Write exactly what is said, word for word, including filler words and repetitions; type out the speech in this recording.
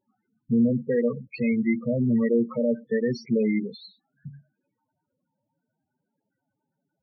un entero que indica el número de caracteres leídos.